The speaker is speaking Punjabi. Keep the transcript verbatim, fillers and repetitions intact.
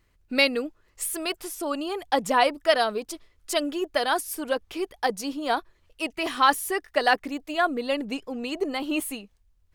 ਮੈਨੂੰ ਸਮਿਥਸੋਨੀਅਨ ਅਜਾਇਬ ਘਰਾਂ ਵਿੱਚ ਚੰਗੀ ਤਰ੍ਹਾਂ ਸੁਰੱਖਿਅਤ ਅਜਿਹੀਆਂ ਇਤਿਹਾਸਕ ਕਲਾਕ੍ਰਿਤੀਆਂ ਮਿਲਣ ਦੀ ਉਮੀਦ ਨਹੀਂ ਸੀ।